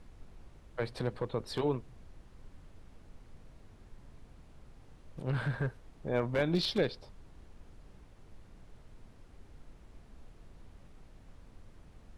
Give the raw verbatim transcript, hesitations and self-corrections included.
Vielleicht Teleportation. Ja, wäre nicht schlecht.